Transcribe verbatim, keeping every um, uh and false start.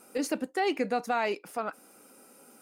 Dus dat betekent dat wij van